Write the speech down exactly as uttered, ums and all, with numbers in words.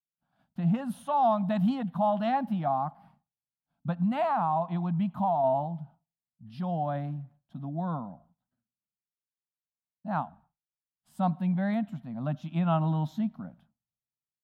to his song that he had called Antioch, but now it would be called Joy to the World. Now, something very interesting. I'll let you in on a little secret.